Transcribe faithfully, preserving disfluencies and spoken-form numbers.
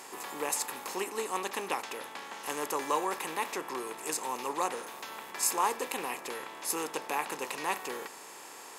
rests completely on the conductor and that the lower connector groove is on the rudder. Slide the connector so that the back of the connector